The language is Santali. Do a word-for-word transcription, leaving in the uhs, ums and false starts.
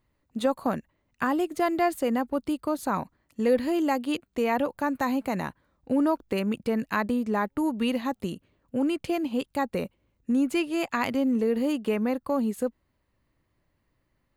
ᱡᱚᱠᱷᱚᱱ ᱟᱞᱮᱠᱡᱟᱱᱰᱟᱨ ᱥᱮᱱᱟᱯᱚᱛᱤ ᱠᱚ ᱥᱟᱣ ᱞᱟᱹᱲᱦᱟᱹᱭ ᱞᱟᱹᱜᱤᱫ ᱛᱮᱭᱟᱨᱚᱜ ᱠᱟᱱ ᱛᱟᱦᱮᱸ ᱠᱟᱱᱟ, ᱩᱱ ᱚᱠᱛᱮ ᱢᱤᱫᱴᱟᱝ ᱟᱹᱰᱤ ᱞᱟᱹᱴᱩ ᱵᱤᱨ ᱦᱟᱹᱛᱤ ᱩᱱᱤ ᱴᱷᱮᱱ ᱦᱮᱡ ᱠᱟᱛᱮ ᱱᱤᱡᱮᱜᱮ ᱟᱡᱨᱮᱱ ᱞᱟᱹᱲᱦᱟᱹᱭ ᱜᱮᱢᱮᱨ ᱠᱚ ᱦᱤᱥᱟᱹᱵ